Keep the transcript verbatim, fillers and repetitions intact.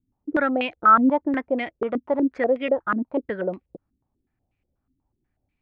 പുറമെ ആയിരക്കണക്കിന് ഇടത്തരം ചെറുകിട അണക്കെട്ടുകളും